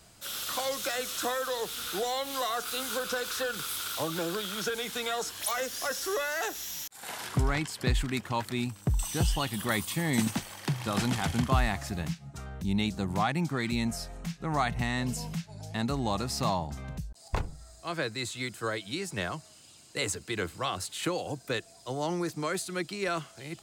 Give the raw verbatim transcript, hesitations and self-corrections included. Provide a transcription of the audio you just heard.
Colgate Total, long-lasting protection. I'll never use anything else, I, I swear. Great specialty coffee, just like a great tune, doesn't happen by accident. You need the right ingredients, the right hands, and a lot of soul. I've had this ute for eight years now. There's a bit of rust, sure, but along with most of my gear, it